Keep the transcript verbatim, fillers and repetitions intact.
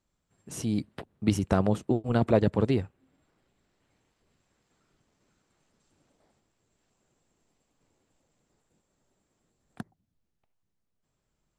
si p- visitamos una playa por día?